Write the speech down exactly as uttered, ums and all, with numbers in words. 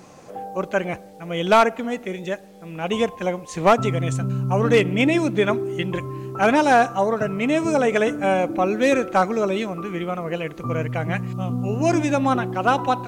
ஒருத்தருங்க நம்ம எல்லாருக்குமே தெரிஞ்ச நம் நடிகர் திலகம் சிவாஜி கணேசன் அவருடைய நினைவு தினம் இன்று. அதனால அவரோட நினைவுகளை பல்வேறு தகவல்களையும் வந்து விரிவான வகையில் எடுத்துக்கூட இருக்காங்க. ஒவ்வொரு விதமான கதாபாத்திர